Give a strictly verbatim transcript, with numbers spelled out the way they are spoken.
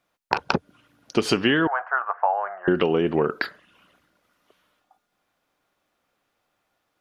The severe winter the following year delayed work.